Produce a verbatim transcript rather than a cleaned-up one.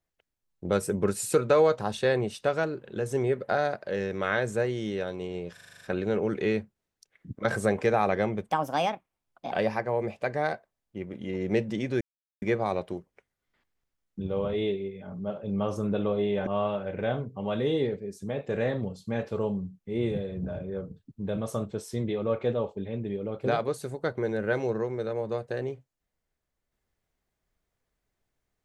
بس البروسيسور دوت عشان يشتغل لازم يبقى آه، معاه زي يعني خلينا نقول ايه، مخزن كده على جنب. بتاعه صغير. اي حاجة هو محتاجها يب- يمد ايده يجيبها على طول. اللي هو ايه يعني المخزن ده اللي هو ايه يعني اه الرام؟ امال ايه، سمعت رام وسمعت روم، ايه ده؟ ده مثلا في الصين بيقولوها كده وفي الهند بيقولوها لا كده. بص، فكك من الرام والروم، ده موضوع تاني.